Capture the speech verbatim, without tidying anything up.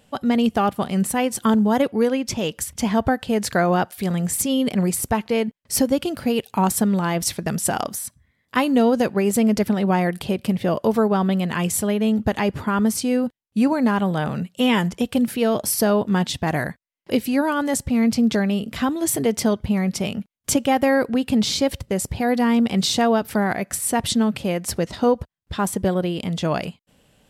What many thoughtful insights on what it really takes to help our kids grow up feeling seen and respected so they can create awesome lives for themselves. I know that raising a differently wired kid can feel overwhelming and isolating, but I promise you, you are not alone, and it can feel so much better. If you're on this parenting journey, come listen to Tilt Parenting. Together, we can shift this paradigm and show up for our exceptional kids with hope, possibility, and joy.